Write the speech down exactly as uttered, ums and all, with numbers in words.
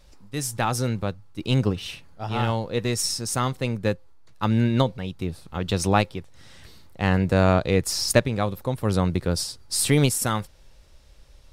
This doesn't, but the English. Uh-huh. You know, it is something that I'm not native. I just like it. And uh, it's stepping out of comfort zone because stream is something